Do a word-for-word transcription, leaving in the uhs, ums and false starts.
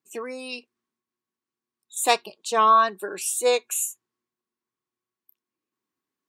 three, Second John verse six,